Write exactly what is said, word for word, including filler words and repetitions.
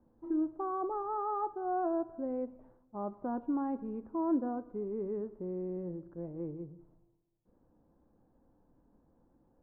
To some other place of such mighty conduct is his grace.